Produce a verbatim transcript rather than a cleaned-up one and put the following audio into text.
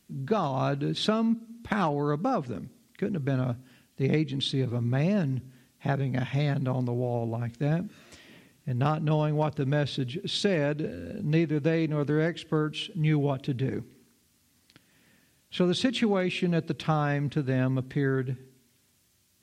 God, some power above them. Couldn't have been a, the agency of a man having a hand on the wall like that. And not knowing what the message said, neither they nor their experts knew what to do. So the situation at the time to them appeared